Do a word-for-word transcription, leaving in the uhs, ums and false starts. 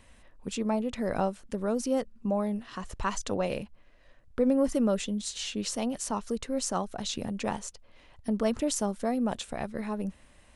which reminded her of "The roseate morn hath passed away." Brimming with emotion, she sang it softly to herself as she undressed, and blamed herself very much for ever having